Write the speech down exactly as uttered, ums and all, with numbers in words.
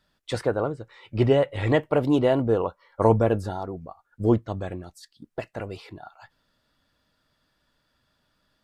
České televize, kde hned první den byl Robert Záruba, Vojta Bernacký, Petr Vichnar.